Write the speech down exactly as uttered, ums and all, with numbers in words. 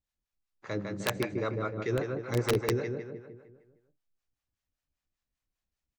كان ساكن جنبك كده، حاجة زي كده.